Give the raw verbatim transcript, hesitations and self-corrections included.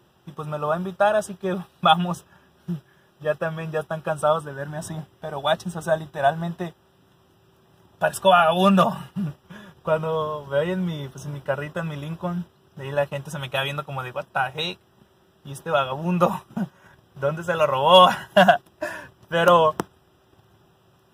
y pues me lo va a invitar, así que vamos. Ya también ya están cansados de verme así, pero guáchense, o sea, literalmente parezco vagabundo. Cuando me voy en mi, pues en mi carrito, en mi Lincoln, de ahí la gente se me queda viendo como de what the heck, y este vagabundo, ¿dónde se lo robó? Pero